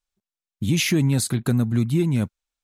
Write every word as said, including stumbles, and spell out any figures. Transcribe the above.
Еще несколько наблюдений